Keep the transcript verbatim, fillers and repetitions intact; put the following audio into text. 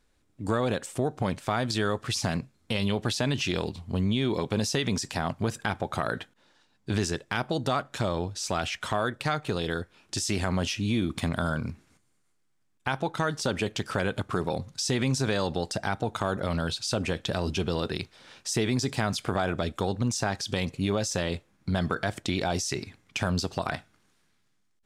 Grow it at four point five zero percent annual percentage yield when you open a savings account with Apple Card. Visit apple.co slash card calculator to see how much you can earn. Apple Card subject to credit approval. Savings available to Apple Card owners subject to eligibility. Savings accounts provided by Goldman Sachs Bank U S A, member F D I C. Terms apply.